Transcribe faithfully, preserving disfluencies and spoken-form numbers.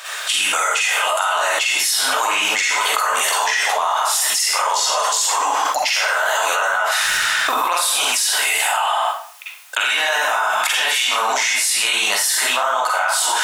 Gyümölcsöl áll el, hiszen ahogy én is vagyok, a mě toho, že to má strici provozovat hospodu u červeného jelena, vlastně nic nevěděl. Lidé a především muži s její neskrývanou krásu